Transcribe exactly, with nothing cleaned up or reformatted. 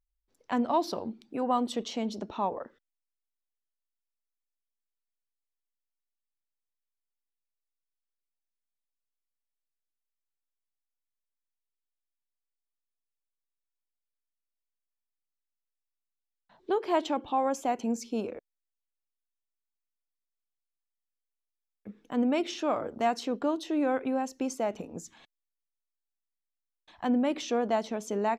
And also, you want to change the power. Look at your power settings here. And make sure that you go to your U S B settings and make sure that you select